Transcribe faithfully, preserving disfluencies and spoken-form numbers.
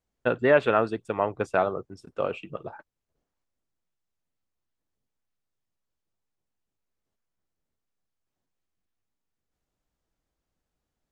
هتلاقيه عشان عاوز يكسب معاهم كاس العالم ألفين وستة وعشرين ولا حاجه.